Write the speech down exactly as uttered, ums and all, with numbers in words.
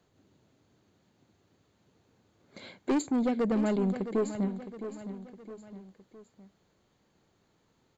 песня ягода малинка песня